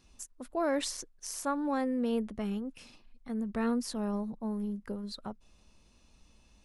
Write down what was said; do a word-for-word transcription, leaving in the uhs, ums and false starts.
Of course, someone made the bank, and the brown soil only goes up.